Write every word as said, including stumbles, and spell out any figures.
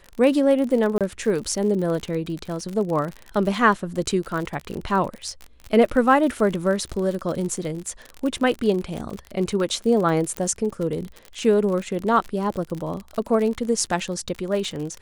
regulated the number of troops and the military details of the war on behalf of the two contracting powers, and it provided for diverse political incidents which might be entailed, and to which the alliance thus concluded should or should not be applicable according to the special stipulations